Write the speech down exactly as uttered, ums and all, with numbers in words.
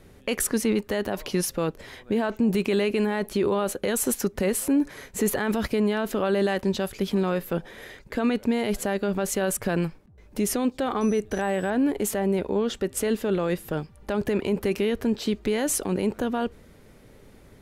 Exklusivität auf Q-Sport. Wir hatten die Gelegenheit, die Uhr als erstes zu testen. Sie ist einfach genial für alle leidenschaftlichen Läufer. Komm mit mir, ich zeige euch, was sie alles kann. Die Suunto Ambit drei Run ist eine Uhr speziell für Läufer. Dank dem integrierten G P S und Intervall